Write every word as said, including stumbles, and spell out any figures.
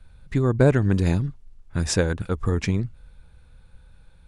"You are better, madame," I said, approaching.